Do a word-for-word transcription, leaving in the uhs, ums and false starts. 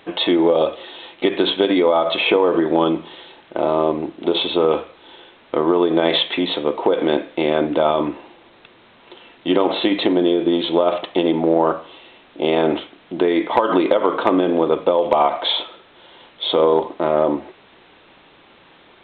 to uh, get this video out to show everyone. Um, this is a, a really nice piece of equipment, and um, you don't see too many of these left anymore, and they hardly ever come in with a bell box. So um,